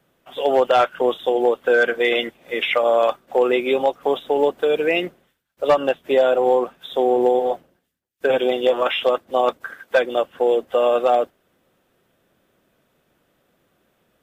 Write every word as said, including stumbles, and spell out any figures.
az óvodákról szóló törvény és a kollégiumokról szóló törvény. Az amnestiáról szóló törvényjavaslatnak tegnap volt az állt